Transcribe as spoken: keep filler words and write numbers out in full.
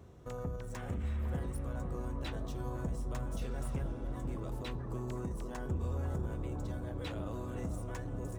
Friends, but I go and tell a choice. Bounce till I scale, I give a fuck goods. And boy, I'm a big jungle, bro, all this man.